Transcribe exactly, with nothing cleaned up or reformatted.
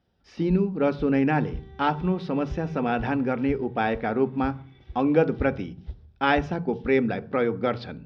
सिनु र सुनैनाले आफ्नो समस्या समाधान गर्ने उपायका रूपमा अंगदप्रति आयशाको प्रेमलाई प्रयोग गर्छन्।